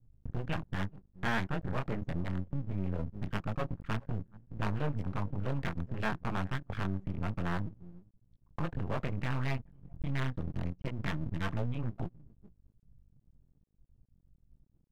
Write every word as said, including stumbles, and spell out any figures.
นะครับนะอ่าก็ถือว่าเป็นสัญญาณที่ดีเลยนะครับแล้วก็สุดท้ายคือเราเริ่มเห็นกองทุนเริ่มกลับมาซื้อละประมาณสักพันสี่ร้อยกว่าล้านก็ถือว่าเป็นก้าวแรกที่น่าสนใจเช่นกันนะครับแล้วยิ่งกลุ่ม